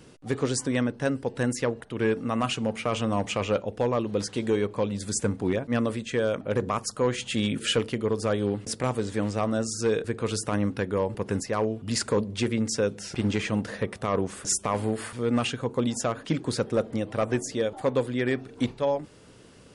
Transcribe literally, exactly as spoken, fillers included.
Wykorzystujemy ten potencjał, który na naszym obszarze, na obszarze Opola Lubelskiego i okolic występuje, mianowicie rybackość i wszelkiego rodzaju sprawy związane z wykorzystaniem tego potencjału. Blisko dziewięćset pięćdziesiąt hektarów stawów w naszych okolicach, kilkusetletnie tradycje w hodowli ryb i to